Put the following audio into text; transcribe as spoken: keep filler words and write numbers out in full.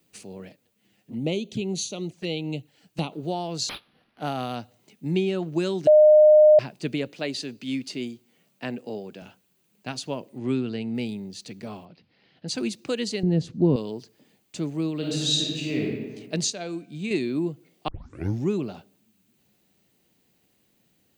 for it. Making something that was uh, mere wilderness to be a place of beauty and order. That's what ruling means to God. And so he's put us in this world to rule and to subdue. And so you are a ruler.